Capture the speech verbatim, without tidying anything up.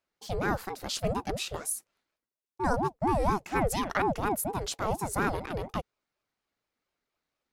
hinauf und verschwindet im Schloss. Nur mit Mühe kann sie im angrenzenden Speisesaal in einen